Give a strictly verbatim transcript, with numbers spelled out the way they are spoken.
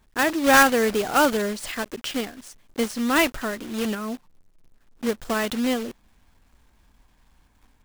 I'd rather the others had the chance. It's my party, you know," replied Milly.